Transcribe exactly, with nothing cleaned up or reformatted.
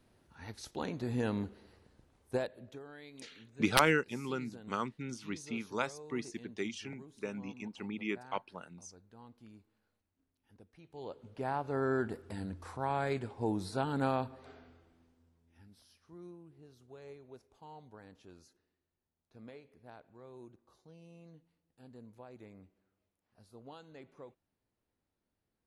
The higher inland mountains receive less precipitation than the intermediate uplands. And the people gathered and cried, Hosanna, and strewed his way with palm branches to make that road clean and inviting as the one they proclaimed.